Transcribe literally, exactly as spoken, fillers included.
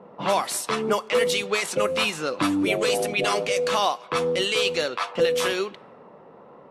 Horse, no energy waste, no diesel. We race and we don't get caught. Illegal, tell the truth.